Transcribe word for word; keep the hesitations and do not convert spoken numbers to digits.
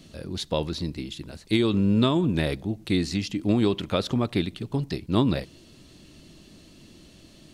os povos indígenas. Eu não nego que existe um e outro caso como aquele que eu contei. Não nego.